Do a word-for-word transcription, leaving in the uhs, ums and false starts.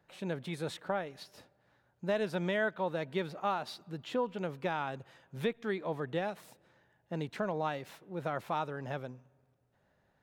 of Jesus Christ. That is a miracle that gives us, the children of God, victory over death and eternal life with our Father in heaven.